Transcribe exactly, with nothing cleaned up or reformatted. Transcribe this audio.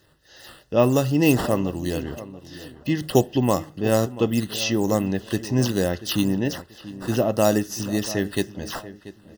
Ve Allah yine insanları uyarıyor. Bir topluma veyahut da bir kişiye olan nefretiniz veya kininiz sizi adaletsizliğe sevk etmesin.